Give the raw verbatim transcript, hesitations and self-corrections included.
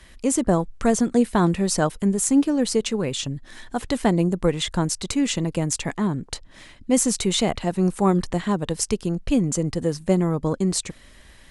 Isabel presently found herself in the singular situation of defending the British Constitution against her aunt, Missus Touchett having formed the habit of sticking pins into this venerable instrument.